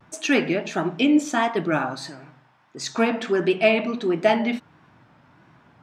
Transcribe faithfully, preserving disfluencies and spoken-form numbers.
It's triggered from inside the browser. The script will be able to identify